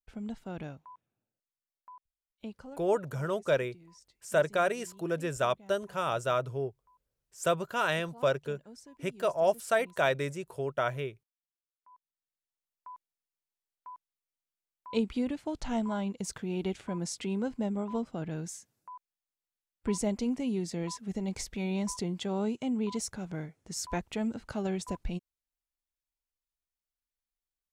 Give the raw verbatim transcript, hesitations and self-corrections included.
Code घणो करे सरकारी स्कूल जे ज़ाब्तनि खां आज़ादु हो, सभ खां अहमु फ़र्क़ु हिक ऑफ़ साइड क़ाइदे जी खोट आहे। A beautiful timeline is created from a stream of memorable photos, presenting the users with an experience to enjoy and rediscover the spectrum of colors that paint